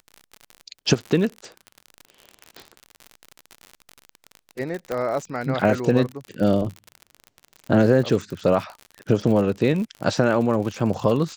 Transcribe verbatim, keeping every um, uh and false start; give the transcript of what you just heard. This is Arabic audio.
شفت تنت؟ تنت اه اسمع ان هو عارف حلو تنت؟ برضه. اه انا تنت اه شفته بصراحه، شفته مرتين عشان انا اول مره ما كنتش فاهمه خالص.